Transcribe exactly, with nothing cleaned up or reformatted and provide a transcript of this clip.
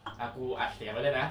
อ่ะกูอัดเสียงไว้เลยนะ